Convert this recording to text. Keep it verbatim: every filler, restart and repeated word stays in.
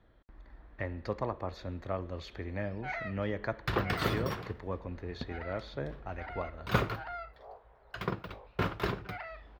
En tota la part central dels Pirineus no hi ha cap condició que puga considerar-se adequada.